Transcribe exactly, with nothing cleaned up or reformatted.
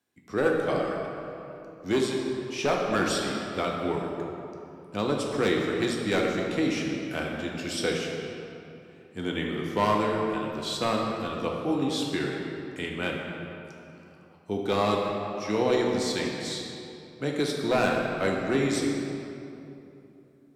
Prayer card. Visit shout mercy dot org. Now let's pray for his beatification and intercession. In the name of the Father, and of the Son, and of the Holy Spirit. Amen. O God, joy of the saints, make us glad by raising